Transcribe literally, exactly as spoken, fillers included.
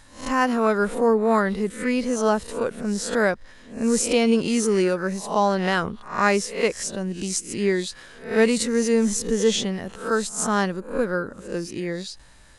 had, however, forewarned, had freed his left foot from the stirrup, and was standing easily over his fallen mount, eyes fixed on the beast's ears, ready to resume his position at the first sign of a quiver of those ears.